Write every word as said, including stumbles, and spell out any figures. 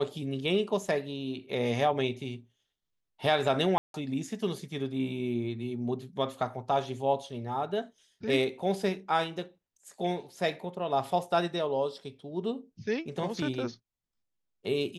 que ninguém consegue é, realmente realizar nenhum ato ilícito no sentido de, de modificar a contagem de votos nem nada. É, consegue, ainda consegue controlar a falsidade ideológica e tudo. Sim, então, com assim, certeza. E,